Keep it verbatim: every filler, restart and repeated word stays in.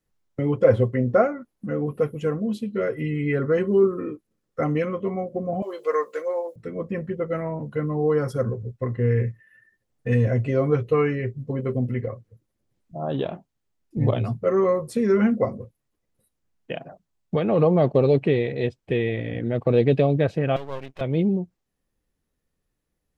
Me gusta eso, pintar, me gusta escuchar música y el béisbol también lo tomo como hobby, pero tengo, tengo tiempito que no, que no voy a hacerlo, pues, porque eh, aquí donde estoy es un poquito complicado. Ah, ya. Entonces, Bueno, pero sí, de vez en cuando. ya. Bueno, no, me acuerdo que este, me acordé que tengo que hacer algo ahorita mismo.